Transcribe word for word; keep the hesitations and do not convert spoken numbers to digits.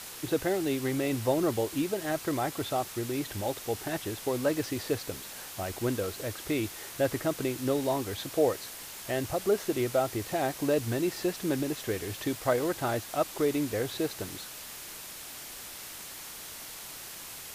apparently remained vulnerable even after Microsoft released multiple patches for legacy systems, like Windows X P, that the company no longer supports. And publicity about the attack led many system administrators to prioritize upgrading their systems.